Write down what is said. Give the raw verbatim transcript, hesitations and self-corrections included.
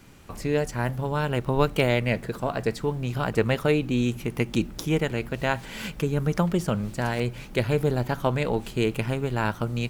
เชื่อฉันเพราะว่าอะไรเพราะว่าแกเนี่ยคือเขาอาจจะช่วงนี้เขาอาจจะไม่ค่อยดีเศรษฐกิจเครียดอะไรก็ได้แกยังไม่ต้องไปสนใจแกให้เวลาถ้าเขาไม่โอเคแกให้เวลาเขานิด